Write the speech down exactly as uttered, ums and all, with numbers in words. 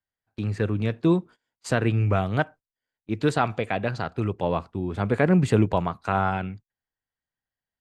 Saking serunya tuh sering banget itu sampai kadang satu lupa waktu, sampai kadang bisa lupa makan.